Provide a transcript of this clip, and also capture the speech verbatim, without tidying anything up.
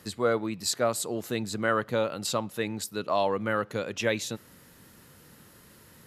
This is where we discuss all things America and some things that are America adjacent.